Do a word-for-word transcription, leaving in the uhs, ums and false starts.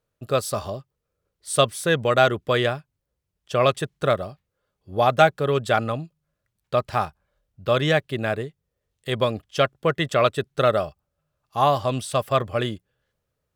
ଙ୍କ ସହ 'ସବ୍‌ସେ ବଡ଼ା ରୁପୟା' ଚଳଚ୍ଚିତ୍ରର 'ୱାଦା କରୋ ଜାନମ୍' ତଥା 'ଦରିଆ କିନାରେ' ଏବଂ 'ଚଟ୍‌ପଟି' ଚଳଚ୍ଚିତ୍ରର 'ଆ ହମ୍‌ସଫର୍' ଭଳି